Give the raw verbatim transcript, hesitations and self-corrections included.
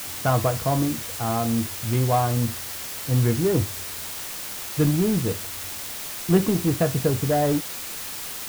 Sounds like comics and rewind in review. The music. Listening to this episode today,